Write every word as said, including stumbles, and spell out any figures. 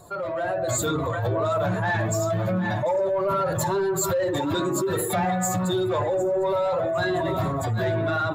A rabbit took a whole lot of hats, a whole lot of time spent looking to the facts. Took a whole lot of planning to make my